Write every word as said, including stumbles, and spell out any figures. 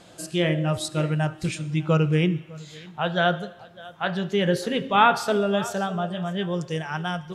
नफ्स करबेन आत्मशुद्धि करबेन। हजरत हजरत रसूल पाक सल्लल्लाहु अलैहि वसल्लम माझे माझे बोलतेन आना